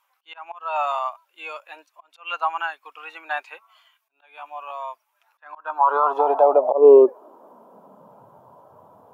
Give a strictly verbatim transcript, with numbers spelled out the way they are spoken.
कि आमर ये अंचल तार इको टूरिज्म ना थे कि आमर टेंगो डैम हरिहर जोर गोटे भल